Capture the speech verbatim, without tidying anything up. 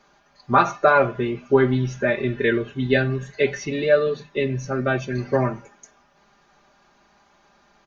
Más tarde fue vista entre los villanos exiliados en Salvation Run.